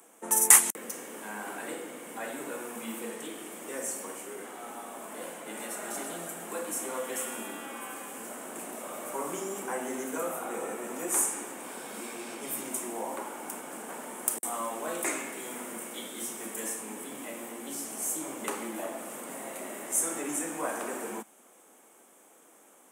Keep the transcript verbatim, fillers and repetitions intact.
Uh, Adik, are you a movie fanatic? Yes, for sure. Uh, okay. The next question is, what is your best movie? For me, I really love the Avengers Infinity War. Uh, why do you think it is the best movie and which scene that you like? So the reason why I love the movie